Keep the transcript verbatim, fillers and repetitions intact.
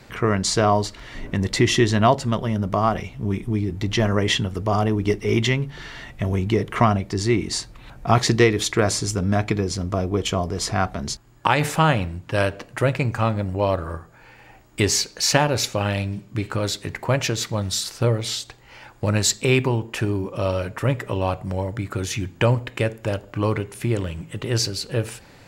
occur in cells, in the tissues, and ultimately in the body. We, we get degeneration of the body, we get aging, and we get chronic disease. Oxidative stress is the mechanism by which all this happens. I find that drinking Kangen water is satisfying because it quenches one's thirst. One is able to uh, drink a lot more because you don't get that bloated feeling. It is as if